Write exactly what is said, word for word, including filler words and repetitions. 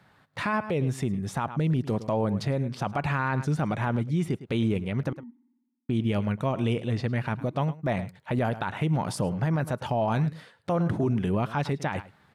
ถ้าเป็นสินทรัพย์ไม่มีตัวตนเช่นสัมปทานซื้อสัมปทานมายี่สิบปีอย่างเงี้ยมันจะปีเดียวมันก็เละเลยใช่ไหมครับก็ต้องแบ่งทยอยตัดให้เหมาะสมให้มันสะท้อนต้นทุนหรือว่าค่าใช้จ่าย